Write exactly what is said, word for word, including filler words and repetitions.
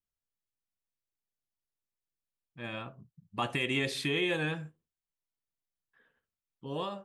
É, bateria cheia, né? Pô.